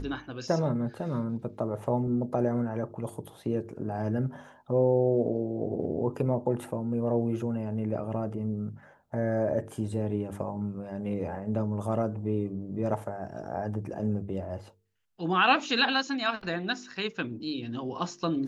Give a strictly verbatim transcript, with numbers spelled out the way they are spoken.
عندنا احنا بس. تماما تماما بالطبع، فهم مطلعون على كل خصوصيات العالم، و- وكما قلت فهم يروجون يعني لأغراضهم آه، التجارية، فهم يعني عندهم الغرض ب- برفع عدد المبيعات. وما اعرفش، لا لا ثانيه واحده، يعني الناس خايفه من ايه؟ يعني هو اصلا